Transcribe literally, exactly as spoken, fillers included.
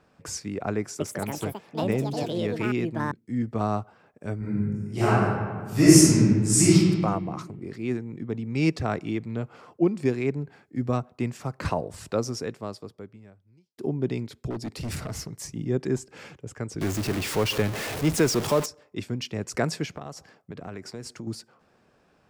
wie Alex das Ganze nennt. Wir reden über ähm, ja, Wissen sichtbar machen. Wir reden über die Metaebene und wir reden über den Verkauf. Das ist etwas, was bei mir nicht unbedingt positiv assoziiert ist. Das kannst du dir sicherlich vorstellen. Nichtsdestotrotz, ich wünsche dir jetzt ganz viel Spaß mit Alex Westhus.